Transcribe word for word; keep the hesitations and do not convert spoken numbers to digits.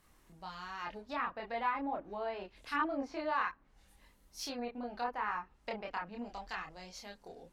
บ้าทุกอย่างเป็นไปได้หมดเว้ยถ้ามึงเชื่อชีวิตมึงก็จะเป็นไปตามที่มึงต้องการเว้ยเชื่อกู